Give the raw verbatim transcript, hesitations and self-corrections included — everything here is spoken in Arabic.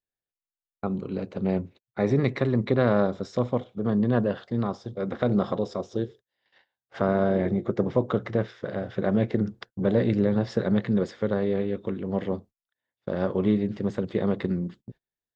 الحمد لله تمام. عايزين نتكلم كده في السفر بما إننا داخلين على الصيف، دخلنا خلاص على الصيف. فيعني كنت بفكر كده في في الأماكن، بلاقي اللي نفس الأماكن اللي بسافرها هي هي كل مرة. فقولي لي أنت مثلا في أماكن